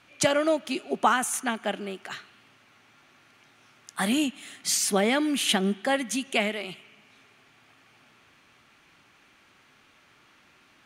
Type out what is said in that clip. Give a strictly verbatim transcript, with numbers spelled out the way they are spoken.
चरणों की उपासना करने का। अरे स्वयं शंकर जी कह रहे हैं,